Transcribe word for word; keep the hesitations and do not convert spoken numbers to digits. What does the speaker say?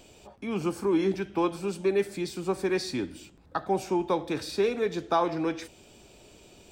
e usufruir de todos os benefícios oferecidos. A consulta ao terceiro edital de notificação